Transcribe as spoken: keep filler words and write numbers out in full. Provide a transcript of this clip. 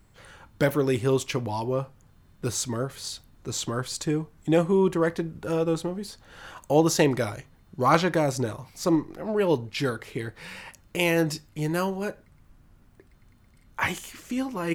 Beverly Hills Chihuahua, The Smurfs, The Smurfs two. You know who directed uh, those movies? All the same guy, Raja Gosnell. Some real jerk here. And you know what? I feel like